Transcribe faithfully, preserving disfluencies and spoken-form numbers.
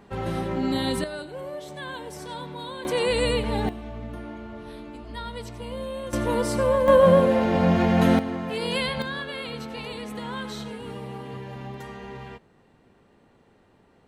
Не залишна самоті, і навіть крізь красу, і навіть крізь дощі.